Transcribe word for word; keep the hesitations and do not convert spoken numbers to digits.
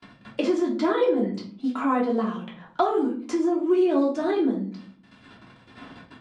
"It is a diamond!" he cried aloud. "Oh, 'tis a real diamond!"